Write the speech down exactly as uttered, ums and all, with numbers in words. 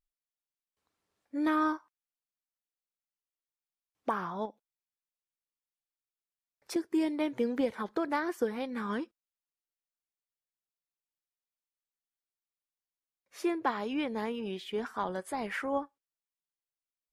no, bảo. Trước tiên đem tiếng Việt học tốt đã rồi hay nói. 先把越南语学好了再说。